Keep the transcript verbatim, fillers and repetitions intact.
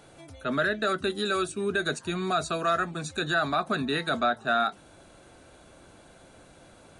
Kamar yadda watakila wasu daga cikin masu sauraron bin suka ji a makon da ya gabata,